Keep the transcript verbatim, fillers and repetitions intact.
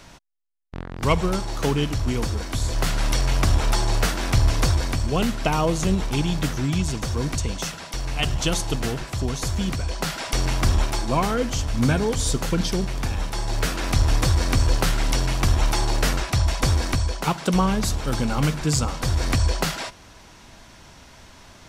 Rubber-coated wheel grips. one thousand eighty degrees of rotation. Adjustable force feedback. Large metal sequential pad. Optimized ergonomic design.